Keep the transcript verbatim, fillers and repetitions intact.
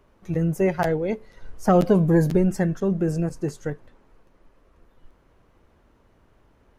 Lindsay Highway, south of Brisbane's central business district.